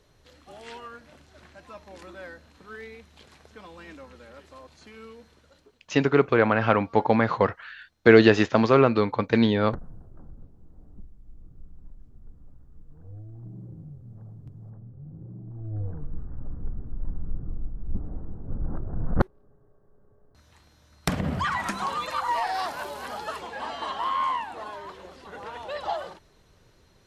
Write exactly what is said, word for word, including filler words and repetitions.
Four. That's up over there. Three. It's gonna land over there. That's all. Two. Siento que lo podría manejar un poco mejor, pero ya si estamos hablando de un contenido.